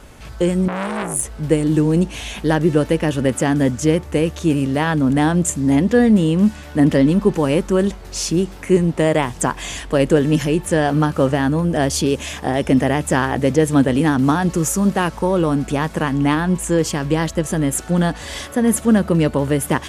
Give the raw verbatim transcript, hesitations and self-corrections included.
În miez de luni, la Biblioteca Județeană G T Chirileanu Neamț ne întâlnim, ne întâlnim cu poetul și cântăreața. Poetul Mihăiță Macoveanu și cântăreața de jazz Mădălina Mantu sunt acolo în Piatra Neamț și abia aștept să ne spună, să ne spună cum e povestea.